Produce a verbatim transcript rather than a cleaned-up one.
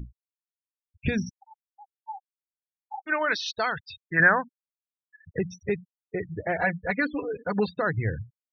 Because I don't know where to start, you know? It's, it, it, I, I guess we'll, we'll start here.